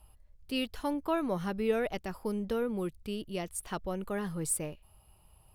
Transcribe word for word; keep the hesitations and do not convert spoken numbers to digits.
তীৰ্থংকৰ মহাবীৰৰ এটা সুন্দৰ মূৰ্তি ইয়াত স্থাপন কৰা হৈছে।